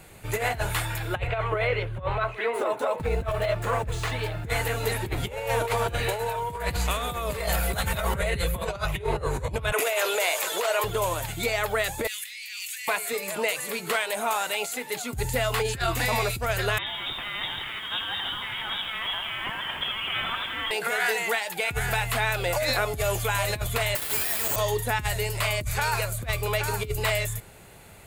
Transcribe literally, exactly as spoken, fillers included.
Death, like I'm ready for my funeral. Talking all that broke shit, better miss me. Yeah, oh. Death, like I'm ready for my funeral. No matter where I'm at, what I'm doing, yeah, I rap it. My city's next, we grinding hard, ain't shit that you can tell me. I'm on the front line. Cause this rap game is about timing. I'm young, fly, and I'm flashy. You old, tired, and ashy. Got the swag to make them get nasty.